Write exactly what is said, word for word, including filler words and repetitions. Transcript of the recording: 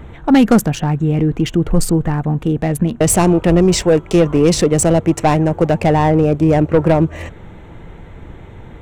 amely gazdasági erőt is tud hosszú távon képezni. Számunkra nem is volt kérdés, hogy az alapítványnak oda kell állni egy ilyen program